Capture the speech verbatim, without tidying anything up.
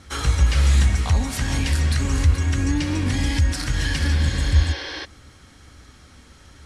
Envahir tout mon être.